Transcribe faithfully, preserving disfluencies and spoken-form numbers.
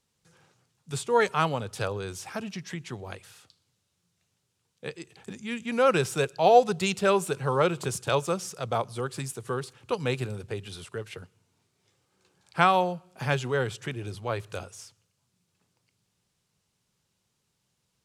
The story I want to tell is, how did you treat your wife? You, you notice that all the details that Herodotus tells us about Xerxes the First don't make it into the pages of Scripture. How Ahasuerus treated his wife does.